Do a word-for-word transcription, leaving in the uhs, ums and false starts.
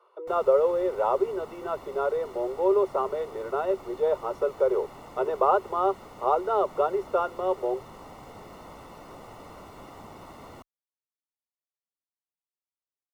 ના દળોએ રાવી નદીના કિનારે મોંગોલો સામે નિર્ણાયક વિજય હાંસલ કર્યો અને બાદમાં હાલના અફઘાનિસ્તાનમાં મોંગ